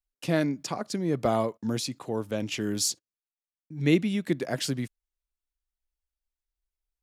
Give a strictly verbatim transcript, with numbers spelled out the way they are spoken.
Ken, talk to me about Mercy Corps Ventures. Maybe you could actually be